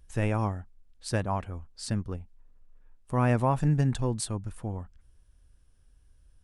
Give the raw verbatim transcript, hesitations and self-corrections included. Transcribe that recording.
"They are," said Otto simply, "for I have often been told so before."